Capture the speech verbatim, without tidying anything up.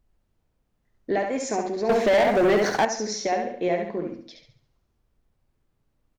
La descente aux enfers d'un être asocial et alcoolique.